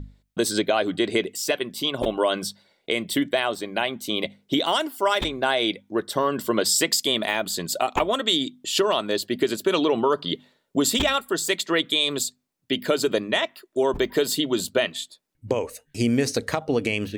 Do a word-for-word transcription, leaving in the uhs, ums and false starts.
This is a guy who did hit seventeen home runs in two thousand nineteen. He, on Friday night, returned from a six-game absence. I, I want to be sure on this because it's been a little murky. Was he out for six straight games because of the neck or because he was benched? Both. He missed a couple of games